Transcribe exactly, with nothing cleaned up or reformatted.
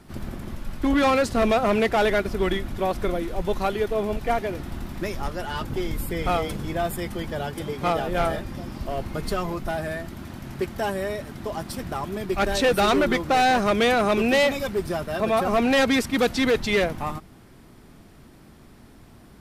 To be honest हम हमने काले कांटे से घोड़ी क्रॉस करवाई, अब वो खाली है तो अब हम क्या करें? नहीं, अगर आपके इससे हाँ। हीरा से कोई करा के लेके हाँ, जाता है और बच्चा होता है, बिकता है तो अच्छे दाम में बिकता अच्छे है अच्छे दाम में बिकता है हमें हमने तो बिक जाता है हम, हमने अभी इसकी बच्ची बेची है। हाँ।